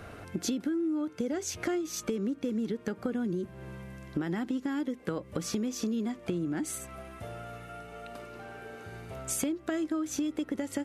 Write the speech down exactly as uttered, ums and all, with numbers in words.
自分を照らし返して見てみるところに学びがあるとお示しになっています。先輩が教えてくださっ